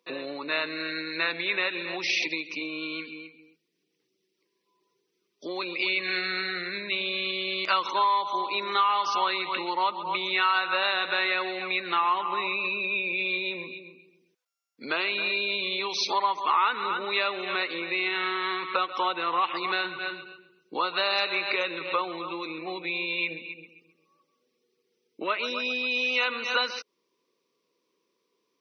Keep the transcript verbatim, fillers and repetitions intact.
لَتَكُونَنَّ مِنَ الْمُشْرِكِينَ قُلْ إِنِّي أَخَافُ إِنْ عَصَيْتُ رَبِّي عَذَابَ يَوْمٍ عَظِيمٍ مَنْ يُصْرَفْ عَنْهُ يَوْمَئِذٍ فَقَدْ رَحِمَهُ وَذَلِكَ الْفَوْزُ الْمُبِينُ وَإِنْ يَمْسَسْكَ